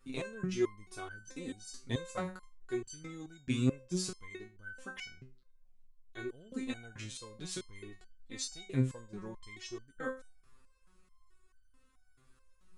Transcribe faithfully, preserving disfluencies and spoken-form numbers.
The energy of the tide is, in fact, continually being dissipated by friction, and all the energy so dissipated is taken from the rotation of the Earth.